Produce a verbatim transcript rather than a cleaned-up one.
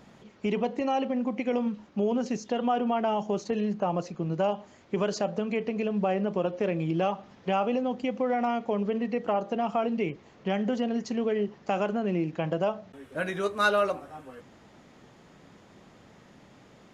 ഇരുപത്തിനാല് പെൺകുട്ടികളും മൂന്ന് സിസ്റ്റർമാരുമാണ് ഹോസ്റ്റലിൽ താമസിക്കുന്നത്. ഇവർ ശബ്ദം കേട്ടെങ്കിലും ഭയന്ന് പുറത്തിറങ്ങിയില്ല. രാവിലെ നോക്കിയപ്പോഴാണ് കോൺവെന്റിന്റെ പ്രാർത്ഥനാ ഹാളിന്റെ രണ്ടു ജനൽച്ചില്ലുകൾ തകർന്ന നിലയിൽ കണ്ടത്. ഇരുപത്തിനാലോളം